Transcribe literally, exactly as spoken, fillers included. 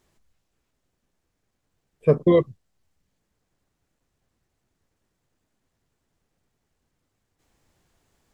Saturno.